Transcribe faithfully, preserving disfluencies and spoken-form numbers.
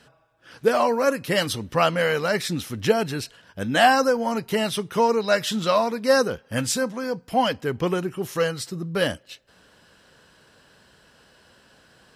They already canceled primary elections for judges, and now they want to cancel court elections altogether and simply appoint their political friends to the bench.